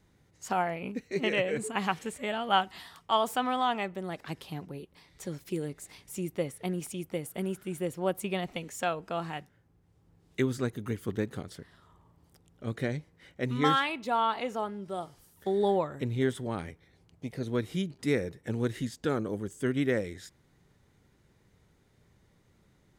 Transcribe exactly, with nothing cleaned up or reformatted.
Sorry, it is. I have to say it out loud. All summer long, I've been like, I can't wait till Felix sees this, and he sees this, and he sees this. What's he going to think? So, go ahead. It was like a Grateful Dead concert. Okay? And here's, my jaw is on the floor. And here's why. Because what he did and what he's done over thirty days